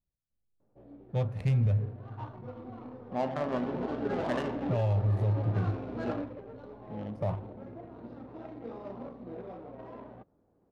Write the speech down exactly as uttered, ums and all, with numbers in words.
اللي هو التخين ده. ما هو محمد ممدوح حاليا. اه بالظبط كده. مم. صح.